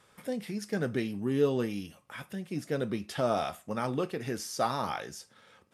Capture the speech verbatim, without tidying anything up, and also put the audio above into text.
I think he's going to be really, I think he's going to be tough. When I look at his size,